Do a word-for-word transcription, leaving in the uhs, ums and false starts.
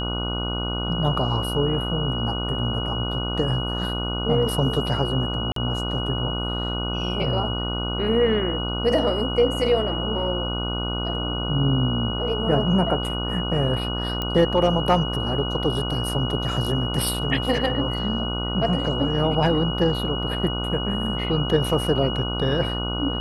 なんかそういう風になってるんだと思って、あの、その時初めて思いましたけど、えー、わ、うん、普段運転するようなものを、あの、乗りうん、いや、物ってなんか、けえー軽トラのダンプがあること自体、その時初めて知りましたけど、なんか、私もいや、お前運転しろとか言って、運転させられてて、